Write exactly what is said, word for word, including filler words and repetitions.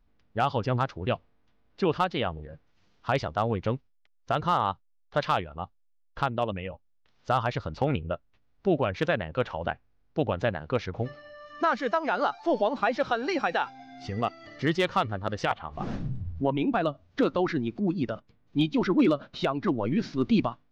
然后将他除掉。就他这样的人，还想当魏征？咱看啊，他差远了。看到了没有？咱还是很聪明的，不管是在哪个朝代，不管在哪个时空。那是当然了，父皇还是很厉害的。行了，直接看看他的下场吧。我明白了，这都是你故意的，你就是为了想置我于死地吧？